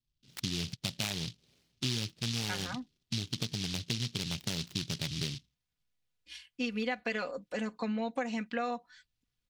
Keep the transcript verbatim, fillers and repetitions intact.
y es tapado. Y es como Ajá. música como más tensa, pero más suavecita también. Y mira, pero, pero como por ejemplo,